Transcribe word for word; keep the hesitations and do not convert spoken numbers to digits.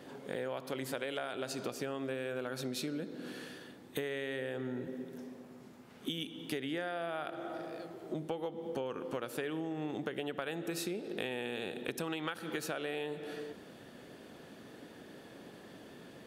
eh, os actualizaré la, la situación de, de la Casa Invisible. Eh, y quería, un poco por, por hacer un, un pequeño paréntesis, eh, esta es una imagen que sale